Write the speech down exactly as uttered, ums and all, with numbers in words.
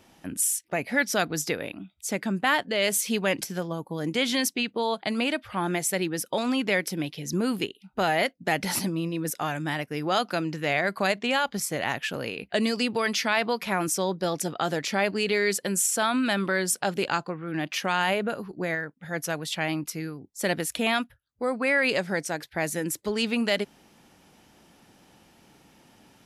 like Herzog was doing. To combat this, he went to the local indigenous people and made a promise that he was only there to make his movie. But that doesn't mean he was automatically welcomed there. Quite the opposite, actually. A newly born tribal council built of other tribe leaders and some members of the Akwaruna tribe, where Herzog was trying to set up his camp, were wary of Herzog's presence, believing that if